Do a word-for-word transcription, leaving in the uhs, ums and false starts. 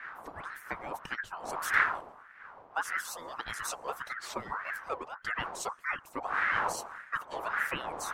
Threefold controls installing. This is seen as a significant show of limited demand support for the house, with even feeds